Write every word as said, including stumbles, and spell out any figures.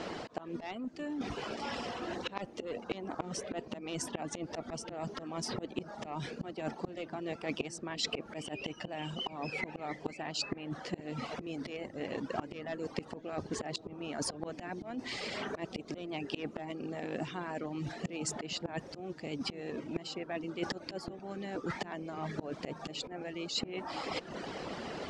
bent. Hát én azt vettem észre, az én tapasztalatom az, hogy itt a magyar kolléganők egész másképp vezetik le a foglalkozást, mint, mint a délelőtti foglalkozást, mint mi az óvodában, mert itt lényegében három részt is láttunk, egy mesével indított az óvónő, utána volt egy testnevelési